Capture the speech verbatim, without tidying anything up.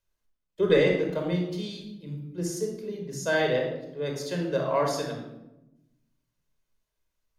Today, the committee implicitly decided to extend the arsenal.